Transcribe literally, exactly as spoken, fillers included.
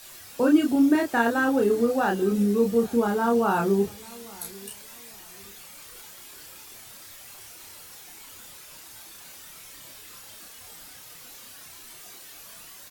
Onígun mẹ́ta aláwọ̀ ewé wà lórí róbótó aláwọ̀ aró.